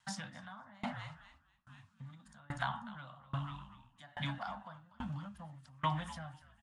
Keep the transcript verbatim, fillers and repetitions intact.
sửa cho nó đấy rồi tắm rồi giặt dù áo quần nó luôn hết trơn